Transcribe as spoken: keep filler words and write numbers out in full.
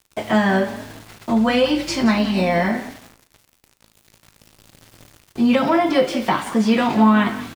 of a wave to my hair. And you don't want to do it too fast because you don't want